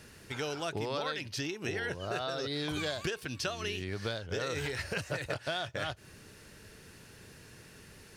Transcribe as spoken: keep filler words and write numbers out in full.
Go lucky what morning a, team here. Well, you bet. Biff and Tony. You bet.